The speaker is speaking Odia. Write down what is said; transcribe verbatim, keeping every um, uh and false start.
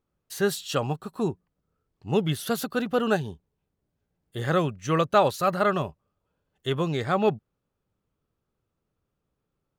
ଶେଷ୍ ଚମକକୁ ମୁଁ ବିଶ୍ୱାସ କରିପାରୁ ନାହିଁ! ଏହାର ଉଜ୍ଜ୍ୱଳତା ଅସାଧାରଣ, ଏବଂ ଏହା ମୋ